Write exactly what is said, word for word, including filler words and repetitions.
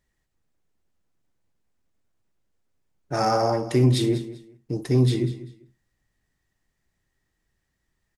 Ah, entendi. Entendi.